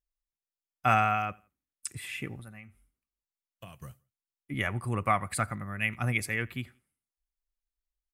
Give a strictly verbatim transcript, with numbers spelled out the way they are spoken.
Uh, shit, what was her name? Barbara. Yeah, we'll call her Barbara because I can't remember her name. I think it's Aoki.